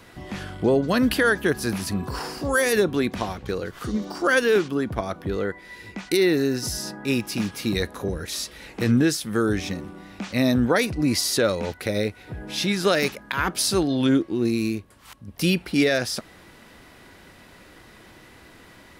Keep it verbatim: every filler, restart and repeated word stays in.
Well, one character that's incredibly popular, incredibly popular, is A T T, of course, in this version. And rightly so, okay? She's like absolutely D P S